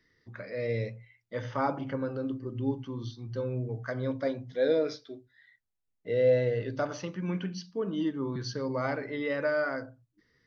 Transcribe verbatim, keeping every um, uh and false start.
É, é fábrica mandando produtos, então o caminhão está em trânsito. É, eu estava sempre muito disponível. E o celular, ele era.